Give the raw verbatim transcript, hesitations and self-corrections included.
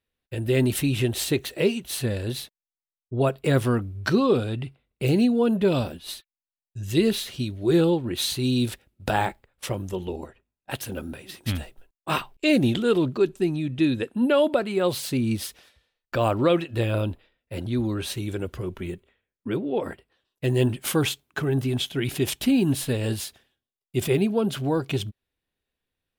And then Ephesians six eight says, whatever good anyone does, this he will receive back from the Lord. That's an amazing mm. statement. Wow. Any little good thing you do that nobody else sees, God wrote it down, and you will receive an appropriate reward. And then First Corinthians three fifteen says, if anyone's work is